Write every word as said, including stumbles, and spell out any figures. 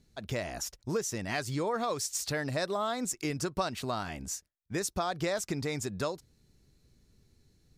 Podcast. Listen as your hosts turn headlines into punchlines. This podcast contains adult